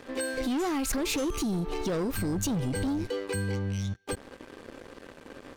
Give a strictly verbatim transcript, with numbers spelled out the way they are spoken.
鱼儿从水底游浮进于冰。